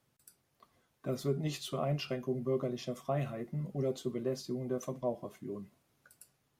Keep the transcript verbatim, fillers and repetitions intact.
Das wird nicht zur Einschränkung bürgerlicher Freiheiten oder zur Belästigung der Verbraucher führen.